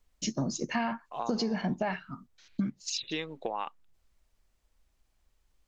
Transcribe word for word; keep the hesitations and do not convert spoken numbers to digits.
些东西，他做这个很在行。嗯，青瓜。